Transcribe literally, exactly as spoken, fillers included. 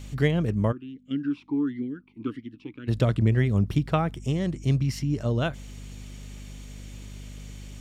Instagram at Marty underscore York. And don't forget to check out his documentary on Peacock and N B C L X.